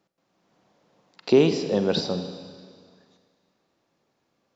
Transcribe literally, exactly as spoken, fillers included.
кейс эмерсон